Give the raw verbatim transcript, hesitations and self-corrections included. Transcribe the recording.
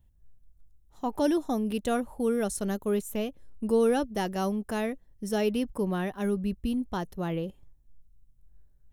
সকলো সংগীতৰ সুৰ ৰচনা কৰিছে গৌৰৱ দাগাওংকাৰ, জয়দেৱ কুমাৰ আৰু বিপিন পাটৱাৰে।